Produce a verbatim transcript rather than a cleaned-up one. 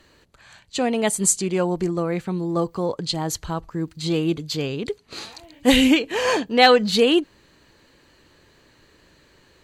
Joining us in studio will be Lori from local jazz pop group Jade Jade. Now, Jade